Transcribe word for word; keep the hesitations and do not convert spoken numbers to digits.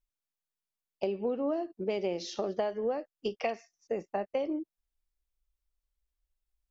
Helburua bere soldaduak ikas zezaten